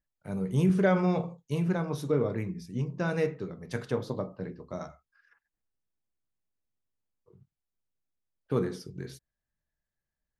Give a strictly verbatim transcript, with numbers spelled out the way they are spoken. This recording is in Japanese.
あの、インフラも、インフラもすごい悪いんです。インターネットがめちゃくちゃ遅かったりとか、そうです、そうです。